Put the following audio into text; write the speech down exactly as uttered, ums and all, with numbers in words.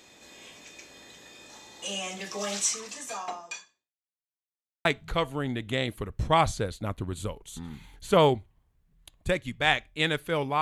And you're going to dissolve. Like covering the game for the process, not the results. Mm. So take you back, N F L Live.